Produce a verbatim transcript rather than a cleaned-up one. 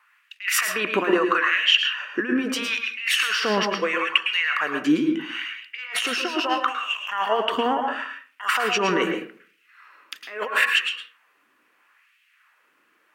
Elle s'habille pour aller au collège. Le midi, elle se change pour y retourner l'après-midi. Et elle se change encore en rentrant en fin de journée. Elle refuse